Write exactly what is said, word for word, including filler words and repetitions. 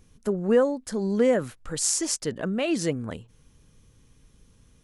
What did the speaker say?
The will to live persisted amazingly.